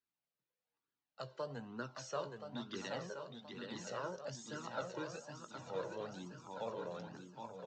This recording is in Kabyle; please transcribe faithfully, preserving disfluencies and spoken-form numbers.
Aṭṭan n nnaqsa migran yesɛa assaɣ akked uhurmuni.